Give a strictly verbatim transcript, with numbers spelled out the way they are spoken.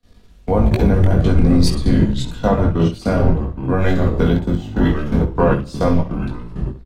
One can imagine these two, shrouded with sand, running up the little street in the bright sunlight.